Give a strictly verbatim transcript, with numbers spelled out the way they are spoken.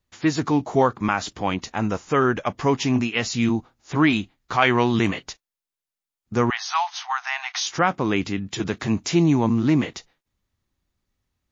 physical quark mass point, and the third approaching the S U three chiral limit. The results were then extrapolated to the continuum limit,